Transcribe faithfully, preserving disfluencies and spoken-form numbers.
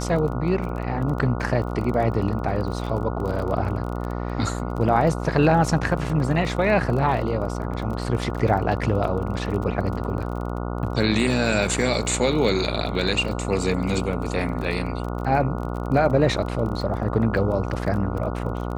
سعره كبير يعني ممكن تخ- تجيب عادي اللي انت عايزه، صحابك و- واهلك. ولو عايز تخليها مثلا تخفف الميزانية شوية خليها عائلية بس، يعني عشان ما تصرفش كتير على الأكل بقى والمشاريب والحاجات دي كلها. خليها فيها أطفال ولا بلاش أطفال زي ما الناس بقى بتعمل الأيام دي؟ آه لا بلاش أطفال بصراحة، يكون الجو ألطف يعني من غير أطفال.